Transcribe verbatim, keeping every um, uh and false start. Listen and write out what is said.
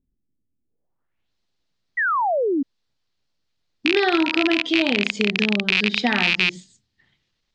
Não, como é que é esse do, do Chaves?